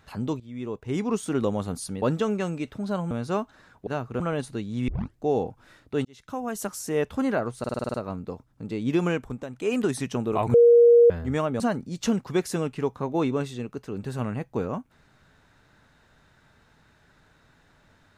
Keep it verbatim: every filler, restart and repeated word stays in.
단독 이 위로 베이브 루스를 넘어섰습니다. 원정 경기 통산 홈런에서 그런 홈런에서도 이 위였고 또 이제 시카고 화이트삭스의 토니 라로사 감독 이제 이름을 본딴 게임도 있을 정도로 아, 네. 유명한 명산 이천구백 승을 기록하고 이번 시즌을 끝으로 은퇴 선언을 했고요.